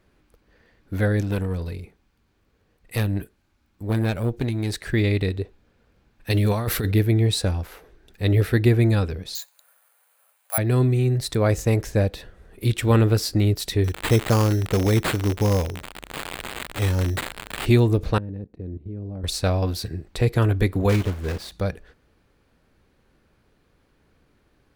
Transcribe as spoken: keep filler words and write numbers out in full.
very literally. And when that opening is created, and you are forgiving yourself, and you're forgiving others, by no means do I think that each one of us needs to take on the weight of the world and heal the planet and heal ourselves and take on a big weight of this, but